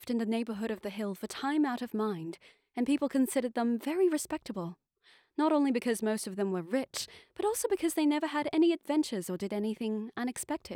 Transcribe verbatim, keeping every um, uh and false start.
in the neighborhood of the Hill for time out of mind, and people considered them very respectable. Not only because most of them were rich, but also because they never had any adventures or did anything unexpected.